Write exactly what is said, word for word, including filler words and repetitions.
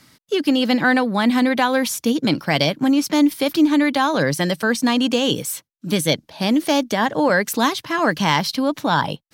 You can even earn a one hundred dollars statement credit when you spend fifteen hundred dollars in the first ninety days. Visit PenFed.org slash PowerCash to apply.